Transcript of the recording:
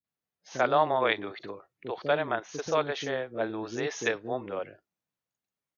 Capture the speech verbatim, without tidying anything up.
سلام آقای دکتر، دختر من سه سالشه و لوزه سوم داره.